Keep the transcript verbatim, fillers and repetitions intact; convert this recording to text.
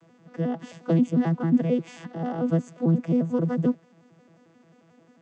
că colegii mei cu Andrei vă spun că e vorba de